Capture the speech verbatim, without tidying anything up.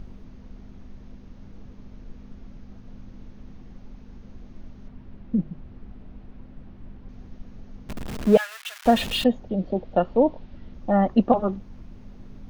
Ja życzę też wszystkim sukcesów i powodzenia.